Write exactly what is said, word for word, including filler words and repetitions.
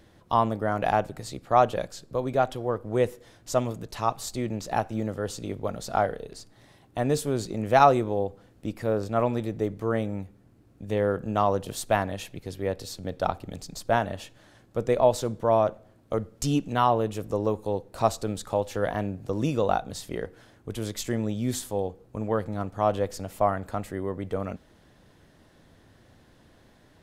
on-the-ground advocacy projects, but we got to work with some of the top students at the University of Buenos Aires. And this was invaluable because not only did they bring their knowledge of Spanish, because we had to submit documents in Spanish, but they also brought a deep knowledge of the local customs culture and the legal atmosphere, which was extremely useful when working on projects in a foreign country where we don't understand.